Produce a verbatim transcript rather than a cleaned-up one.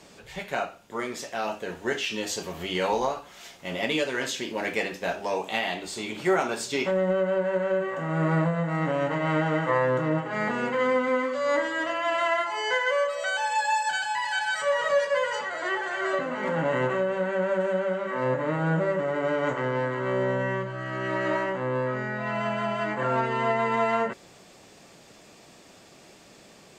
The pickup brings out the richness of a viola and any other instrument you want to get into that low end. So you can hear on this G.